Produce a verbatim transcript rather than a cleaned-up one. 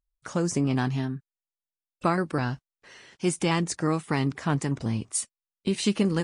closing in on him. Barbara, his dad's girlfriend, contemplates if she can live